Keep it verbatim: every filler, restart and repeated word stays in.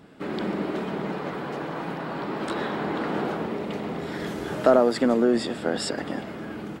Thought I was gonna lose you for a second.